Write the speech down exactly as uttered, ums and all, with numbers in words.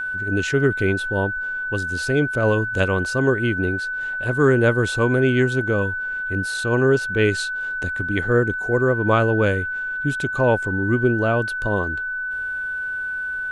in the sugarcane swamp was the same fellow that on summer evenings, ever and ever so many years ago, in sonorous bass that could be heard a quarter of a mile away, used to call from Reuben Loud's pond.